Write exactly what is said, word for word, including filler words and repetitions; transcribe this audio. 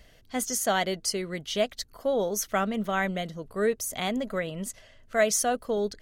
has decided to reject calls from environmental groups and the Greens for a so-called